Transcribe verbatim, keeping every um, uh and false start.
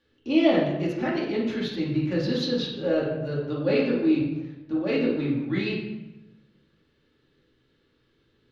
And it's kinda interesting because this is, uh, the the way that we the way that we read